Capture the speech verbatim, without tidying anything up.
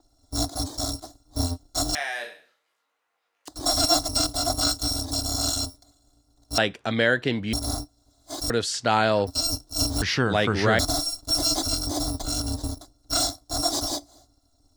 Like American Beauty sort of style, for sure. Like for sure. right.